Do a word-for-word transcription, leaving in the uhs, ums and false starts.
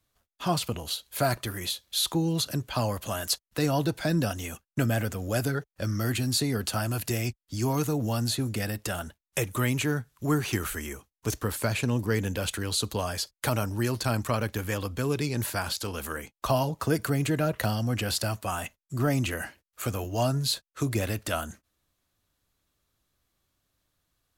Hospitals, factories, schools, and power plants, they all depend on you. No matter the weather, emergency, or time of day, you're the ones who get it done. At Grainger, we're here for you. With professional-grade industrial supplies, count on real-time product availability and fast delivery. Call, click Grainger dot com, or just stop by. Grainger, for the ones who get it done.